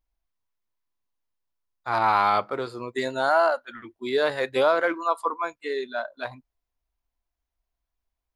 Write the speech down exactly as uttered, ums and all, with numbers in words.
Ah, pero eso no tiene nada, te lo cuidas. eh, Debe haber alguna forma en que la, la gente...